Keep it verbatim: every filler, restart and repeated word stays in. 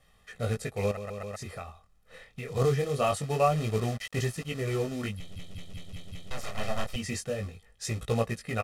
na řece Colorado sychá. Je ohroženo zásobování vodou čtyřicet milionů lidí. Závaží systémy symptomaticky